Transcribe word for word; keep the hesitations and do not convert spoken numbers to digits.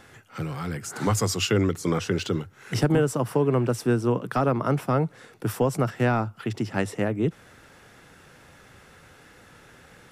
Hallo Alex, du machst das so schön mit so einer schönen Stimme. Ich habe mir das auch vorgenommen, dass wir so gerade am Anfang, bevor es nachher richtig heiß hergeht,